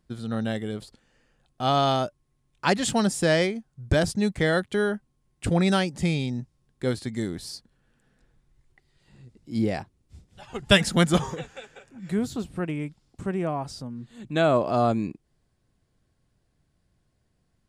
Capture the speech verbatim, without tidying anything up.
nor negatives. Uh, I just want to say, best new character, twenty nineteen goes to Goose. Yeah. Thanks, Winslow. Goose was pretty pretty awesome. No, um,